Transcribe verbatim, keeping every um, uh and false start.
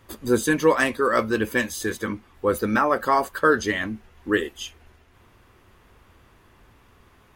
The central anchor of the defense system was the Malakoff-Kurgan Ridge.